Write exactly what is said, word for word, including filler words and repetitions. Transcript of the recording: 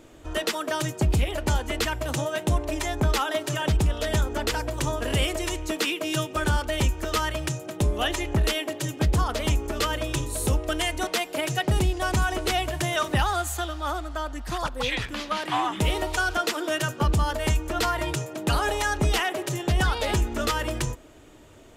ਤੇ ਪੌਂਡਾਂ ਵਿੱਚ ਖੇਡਦਾ ਜੇ ਜੱਟ ਹੋਵੇ ਕੋਠੀ ਦੇ ਦੁਆਲੇ ਚਾਲੀ ਕਿੱਲਿਆਂ ਦਾ ਟੱਕ ਹੋਵੇ ਰੇਂਜ ਵਿੱਚ ਵੀਡੀਓ ਬਣਾ ਦੇ ਇੱਕ ਵਾਰੀ ਵਰਲਡ ਟ੍ਰੇਡ 'ਚ ਬਿਠਾ ਦੇ ਇੱਕ ਵਾਰੀ ਸੁਪਨੇ ਜੋ ਦੇਖੇ ਕਟਰੀਨਾ ਨਾਲ ਡੇਟਦੇ ਉਹ ਵਿਆਹ ਸਲਮਾਨ ਦਾ ਦਿਖਾ ਦੇ ਇੱਕ ਵਾਰੀ ਮਿਹਨਤਾਂ ਦਾ ਮੁੱਲ ਰੱਬਾ ਪਾ ਦੇ ਇੱਕ ਵਾਰੀ ਗਾਣਿਆਂ ਦੀ ਐਡ 'ਚ ਲਿਆ ਦੇ ਇੱਕ ਵਾਰੀ